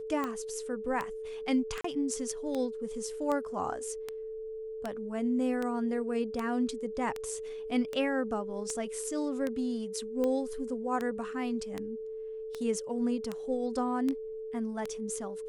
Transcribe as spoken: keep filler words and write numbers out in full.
gasps for breath and tightens his hold with his foreclaws. But when they are on their way down to the depths, and air bubbles like silver beads roll through the water behind him, he is only to hold on and let himself